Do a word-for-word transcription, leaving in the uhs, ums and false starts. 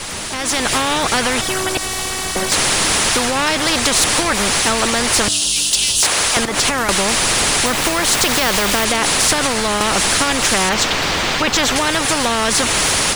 As in all other human animals, the widely discordant elements of and the terrible were forced together by that subtle law of contrast, which is one of the laws of